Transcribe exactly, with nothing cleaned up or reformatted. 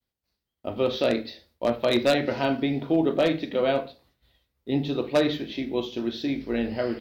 And verse eight, by faith Abraham, being called away to go out into the place which he was to receive for an inheritance,